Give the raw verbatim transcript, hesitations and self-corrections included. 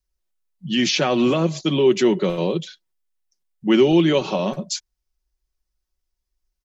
You shall love the Lord your God with all your heart,